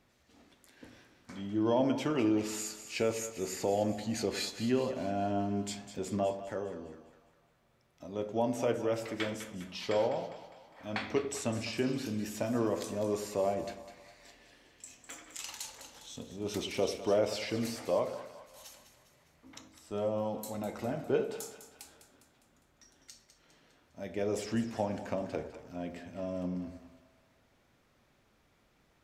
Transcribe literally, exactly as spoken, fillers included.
The raw material is just a sawn piece of steel and is now parallel. I let one side rest against the jaw and put some shims in the center of the other side. So this is just brass shim stock. So when I clamp it, I get a three-point contact. Like, um,